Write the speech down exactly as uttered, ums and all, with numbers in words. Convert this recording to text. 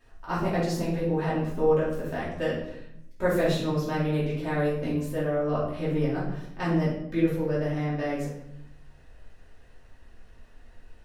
I think I just think people hadn't thought of the fact that professionals maybe need to carry things that are a lot heavier, and that beautiful leather handbags